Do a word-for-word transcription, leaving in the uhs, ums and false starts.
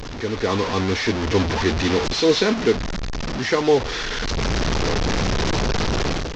piano piano hanno ceduto un pochettino. Sono sempre, diciamo,